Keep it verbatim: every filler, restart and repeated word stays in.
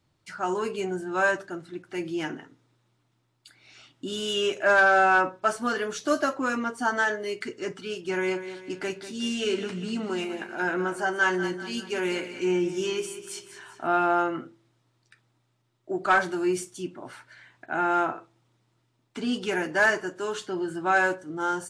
в психологии называют конфликтогены. И э, посмотрим, что такое эмоциональные триггеры и какие любимые эмоциональные триггеры есть э, у каждого из типов. Э, триггеры, да, это то, что вызывают у нас